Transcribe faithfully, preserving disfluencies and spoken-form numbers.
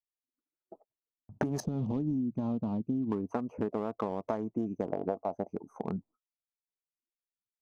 變相可以較大機會爭取到一個低啲嘅利率或者條款